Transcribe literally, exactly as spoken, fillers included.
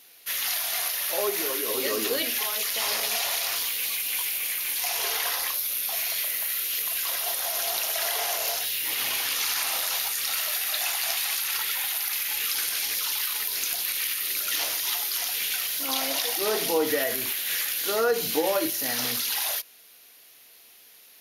Oh, yo, yo, You're yo, yo. good, boy, Stanley. Good boy, Daddy. Good boy, Sammy.